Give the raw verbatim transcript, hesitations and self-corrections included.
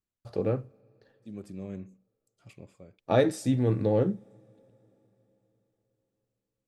oder? sieben und die neun. Hast du noch frei. eins, sieben und neun.